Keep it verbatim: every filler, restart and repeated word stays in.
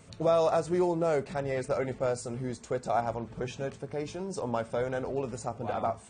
Well, as we all know, Kanye is the only person whose Twitter I have on push notifications on my phone, and all of this happened wow. at about